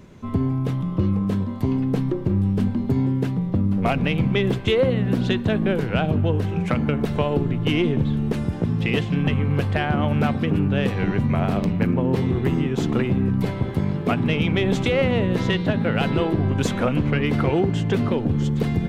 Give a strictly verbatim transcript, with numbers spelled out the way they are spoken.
My name is Jesse Tucker, I was a trucker for forty years. Just name a town, I've been there if my memory is clear. My name is Jesse Tucker, I know this country coast to coast.